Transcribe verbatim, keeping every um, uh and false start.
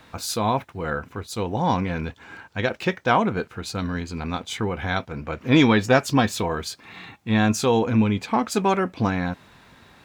a software for so long, and I got kicked out of it for some reason. I'm not sure what happened, but anyways, that's my source. And so, and when he talks about our plan,